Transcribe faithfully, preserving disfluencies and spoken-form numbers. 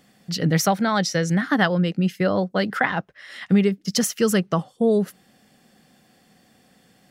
And their self-knowledge says, nah, that will make me feel like crap. I mean, it, it just feels like the whole